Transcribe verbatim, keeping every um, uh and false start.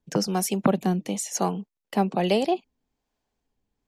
tus más importantes son Campo Alegre,